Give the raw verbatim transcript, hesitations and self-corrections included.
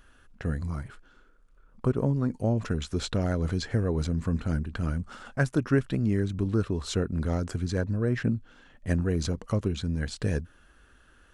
during life, but only alters the style of his heroism from time to time, as the drifting years belittle certain gods of his admiration and raise up others in their stead.